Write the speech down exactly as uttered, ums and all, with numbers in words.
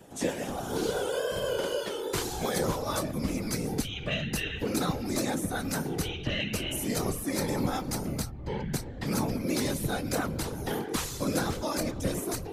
这里了，我有话不明明，闹你也sana，si osili mama，闹你也sana，unaponitesa